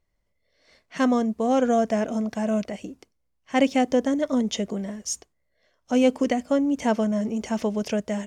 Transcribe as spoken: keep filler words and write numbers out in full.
همان بار را در آن قرار دهید. حرکت دادن آن چگونه است؟ آیا کودکان می توانند این تفاوت را درک